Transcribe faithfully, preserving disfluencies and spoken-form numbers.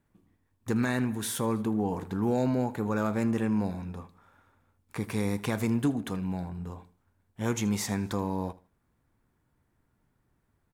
The man who sold the world, l'uomo che voleva vendere il mondo, che, che, che ha venduto il mondo. E oggi mi sento